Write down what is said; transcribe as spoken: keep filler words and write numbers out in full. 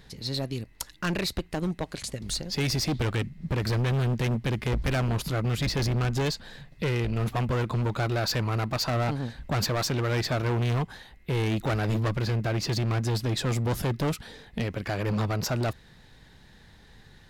És a dir, han respectat un poc els temps. Eh? Sí, sí, sí, però que, per exemple, no entenc per què per a mostrar-nos aquestes imatges eh, no ens van poder convocar la setmana passada uh-huh. quan se va celebrar aquesta reunió eh, i quan Adif va presentar aquestes imatges d'aixòs bocetos eh, perquè haguem avançat la...